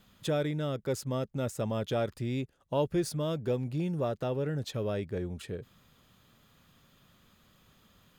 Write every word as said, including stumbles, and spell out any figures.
કર્મચારીના અકસ્માતના સમાચારથી ઓફિસમાં ગમગીન વાતાવરણ છવાઈ ગયું છે.